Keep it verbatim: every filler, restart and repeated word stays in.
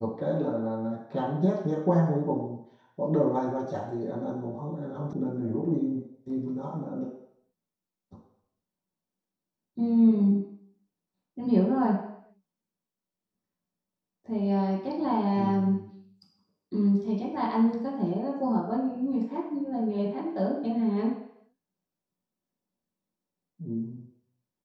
một cái là là là cảm giác giác quan của vùng borderline va chạm thì anh anh cũng không anh không nên hiểu đi đi bên đó anh, anh Ừm, em hiểu rồi. Thì, à, chắc là, Ừm. ừm, thì chắc là anh có thể phù hợp với những nghề khác như là nghề thám tử chẳng hạn. Ừm.